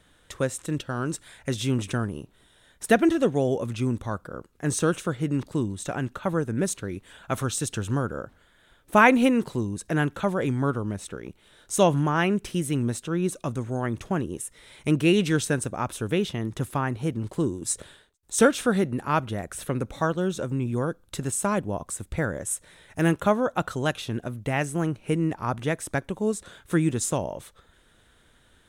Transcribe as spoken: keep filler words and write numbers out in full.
twists and turns as June's journey. Step into the role of June Parker and search for hidden clues to uncover the mystery of her sister's murder. Find hidden clues and uncover a murder mystery. Solve mind-teasing mysteries of the Roaring Twenties. Engage your sense of observation to find hidden clues. Search for hidden objects from the parlors of New York to the sidewalks of Paris, and uncover a collection of dazzling hidden object spectacles for you to solve.